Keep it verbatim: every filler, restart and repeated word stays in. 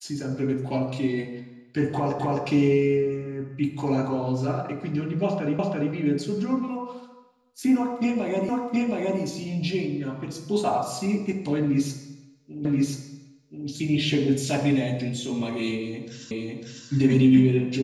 sì, sempre per qualche, per qual- qualche piccola cosa, e quindi ogni volta, volta rivive il soggiorno fino a che magari, fino a che magari si ingegna per sposarsi, e poi lì, s- lì s- finisce quel sacrilegio, insomma, che, che deve rivivere il